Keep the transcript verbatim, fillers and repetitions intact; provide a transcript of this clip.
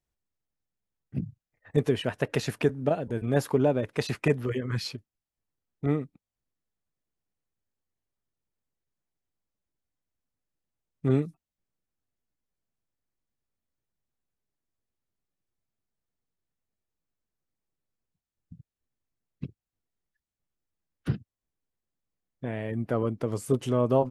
انت مش محتاج كشف كذب بقى، ده الناس كلها بقت كشف كذب وهي ماشيه. مم. مم. يعني انت وانت بصيت للموضوع